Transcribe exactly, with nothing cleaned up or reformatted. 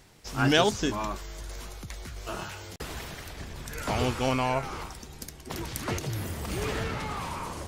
It's I melted. Phone's going off.